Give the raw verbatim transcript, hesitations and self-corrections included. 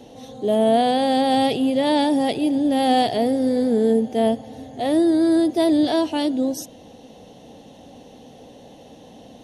لا إله إلا أنت أنت الأحد